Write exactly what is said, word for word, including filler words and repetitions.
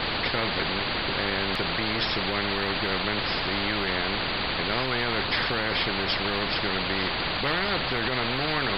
Covenant and the beast, the one world government, the U N, and all the other trash in this world's going to be burned up. They're going to mourn them.